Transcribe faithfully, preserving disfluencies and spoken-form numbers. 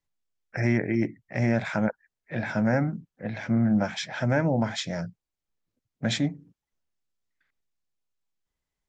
هي ايه هي الحمام الحمام الحمام المحشي، حمام ومحشي يعني. ماشي.